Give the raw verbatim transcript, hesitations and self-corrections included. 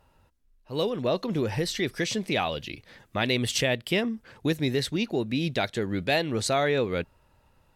Hello and welcome to A History of Christian Theology. My name is Chad Kim. With me this week will be Doctor Ruben Rosario Rodriguez.